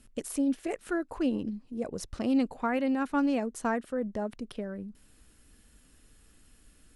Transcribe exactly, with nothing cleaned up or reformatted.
It seemed fit for a queen, yet was plain and quiet enough on the outside for a dove to carry.